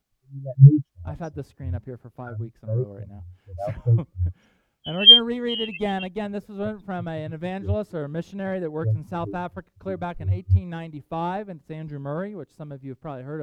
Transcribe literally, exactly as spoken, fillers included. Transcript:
I've had this screen up here for five weeks in a row right now. So and we're going to reread it again. Again, this was from a, an evangelist or a missionary that worked in South Africa clear back in eighteen ninety-five, and it's Andrew Murray, which some of you have probably heard of.